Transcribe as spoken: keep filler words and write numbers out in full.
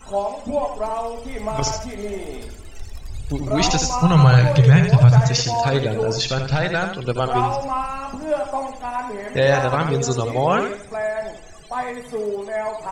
Was, wo ich das auch nochmal gemerkt habe, war tatsächlich in Thailand. Also ich war in Thailand und da waren wir in, ja, ja, da waren wir in so einer Mall.